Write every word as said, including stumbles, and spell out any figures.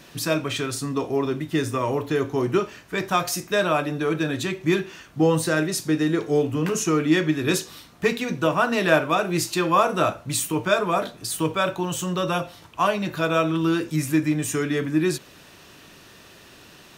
bilimsel başarısını da orada bir kez daha ortaya koydu ve taksitler halinde ödenecek bir bonservis bedeli olduğunu söyleyebiliriz. Peki daha neler var? Visca var da bir stoper var. Stoper konusunda da aynı kararlılığı izlediğini söyleyebiliriz.